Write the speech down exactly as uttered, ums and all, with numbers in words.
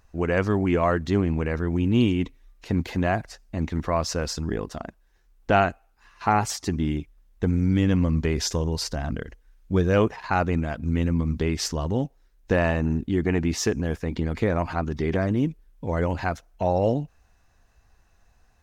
whatever we are doing, whatever we need, can connect and can process in real time. That has to be the minimum base level standard. Without having that minimum base level, then you're going to be sitting there thinking, okay, I don't have the data I need, or I don't have all